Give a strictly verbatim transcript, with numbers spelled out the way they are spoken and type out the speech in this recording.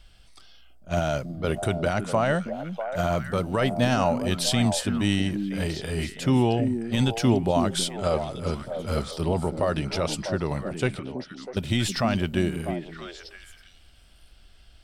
Uh, but it could backfire. Uh, but right now, it seems to be a, a tool in the toolbox of, of, of the Liberal Party, and Justin Trudeau in particular, that he's trying to do